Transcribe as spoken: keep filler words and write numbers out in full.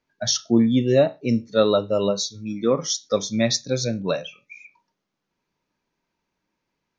escollida entre la de les millors dels mestres anglesos.